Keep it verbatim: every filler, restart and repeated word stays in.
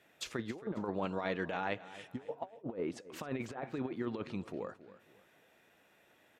For your number one ride or die, you'll always find exactly what you're looking for.